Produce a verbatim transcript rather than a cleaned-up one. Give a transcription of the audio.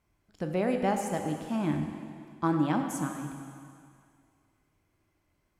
the very best that we can on the outside.